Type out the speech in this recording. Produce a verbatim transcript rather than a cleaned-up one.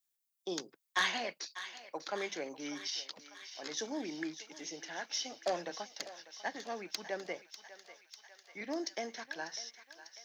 ahead of coming to engage on it. So when we meet, it is interaction on the content. That is why we put them there. You don't enter class